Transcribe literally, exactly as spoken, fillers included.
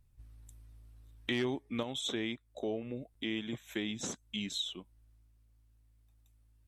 Eu não sei como ele fez isso.